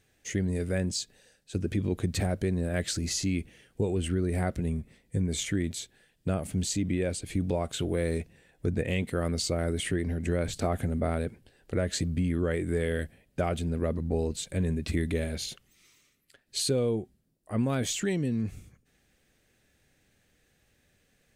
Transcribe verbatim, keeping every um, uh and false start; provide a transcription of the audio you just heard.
streaming the events so that people could tap in and actually see what was really happening in the streets, not from C B S a few blocks away with the anchor on the side of the street in her dress talking about it, but actually be right there dodging the rubber bullets and in the tear gas. So I'm live streaming